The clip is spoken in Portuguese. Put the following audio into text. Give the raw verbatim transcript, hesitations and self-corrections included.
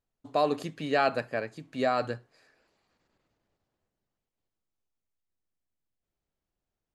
Paulo, que piada, cara, que piada.